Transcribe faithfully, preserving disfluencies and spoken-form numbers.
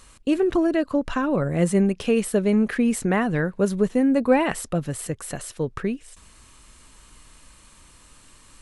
Even political power, as in the case of Increase Mather, was within the grasp of a successful priest.